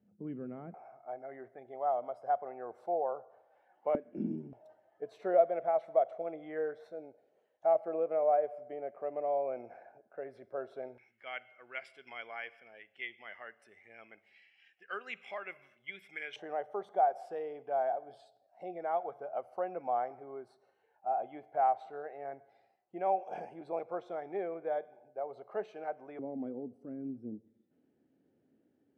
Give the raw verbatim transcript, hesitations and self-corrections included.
believe it or not. I know you're thinking, wow, it must have happened when you were four. But it's true. I've been a pastor for about twenty years, and after living a life of being a criminal and crazy person, God arrested my life, and I gave my heart to Him. And the early part of youth ministry, when I first got saved, I, I was hanging out with a, a friend of mine who was uh, a youth pastor, and you know, he was the only person I knew that, that was a Christian. I had to leave all my old friends, and